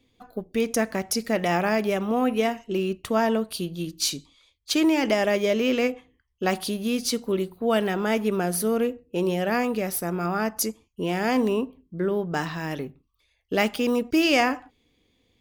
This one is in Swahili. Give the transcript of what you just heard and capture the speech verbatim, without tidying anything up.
kupita katika daraja moja liitwalo Kijichi. Chini ya daraja lile la Kijichi kulikuwa na maji mazuri yenye rangi ya samawati, yaani bluu bahari. Lakini pia